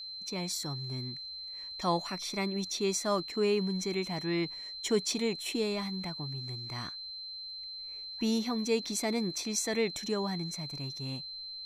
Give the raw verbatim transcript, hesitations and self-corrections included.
지할 수 없는 더 확실한 위치에서 교회의 문제를 다룰 조치를 취해야 한다고 믿는다. B 형제의 기사는 질서를 두려워하는 자들에게